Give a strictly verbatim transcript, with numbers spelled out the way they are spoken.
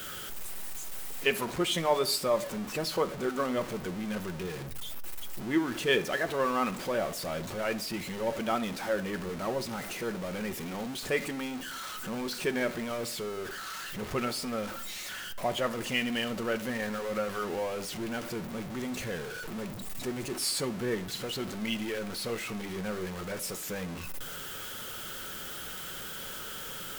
if we're pushing all this stuff, then guess what they're growing up with that we never did. We were kids. I got to run around and play outside, play hide and seek, and go up and down the entire neighborhood. I was not cared about anything. No one was taking me. No one was kidnapping us or, you know, putting us in the watch out for the candy man with the red van or whatever it was. We didn't have to, like, we didn't care. Like, they make it so big, especially with the media and the social media and everything, where that's the thing.